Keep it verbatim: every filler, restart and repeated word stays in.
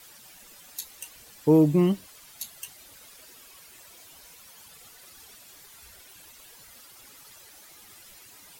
ogún,